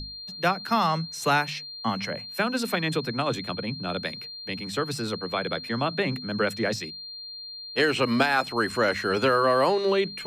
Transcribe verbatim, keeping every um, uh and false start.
dot com slash entree. Found as a financial technology company, not a bank. Banking services are provided by Piermont Bank, member F D I C. Here's a math refresher. There are only